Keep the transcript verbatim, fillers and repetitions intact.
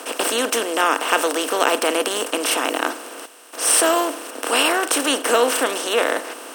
if you do not have a legal identity in China. So where do we go from here?